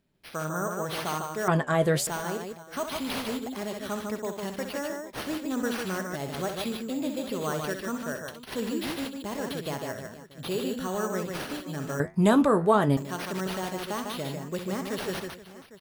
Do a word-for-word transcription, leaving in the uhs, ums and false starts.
Firmer or softer on either side, helps you sleep at a comfortable temperature. Sleep Number Smart Beds let you individualize your comfort, so you sleep better together. J D Power ranks Sleep Number number one in customer satisfaction with mattresses